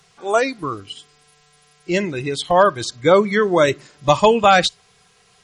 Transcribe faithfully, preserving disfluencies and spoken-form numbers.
laborers in the, his harvest. Go your way. Behold, I